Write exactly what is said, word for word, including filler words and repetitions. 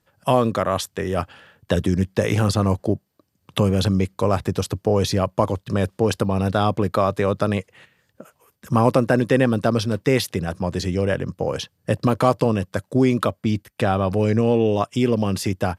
ankarasti ja täytyy nyt ihan sanoa, kun Toivaisen Mikko lähti tuosta pois ja pakotti meidät poistamaan näitä applikaatioita, niin mä otan tämän nyt enemmän tämmöisenä testinä, että mä otin sen Jodelin pois. Että mä katson, että kuinka pitkään mä voin olla ilman sitä